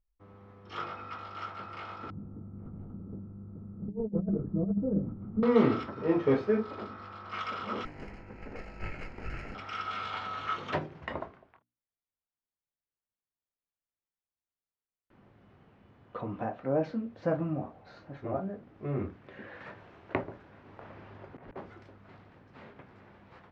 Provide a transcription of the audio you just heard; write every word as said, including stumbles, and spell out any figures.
Oh, that looks nice, doesn't it? Hmm, interesting. Compact fluorescent, seven watts. That's right, isn't it? Mm.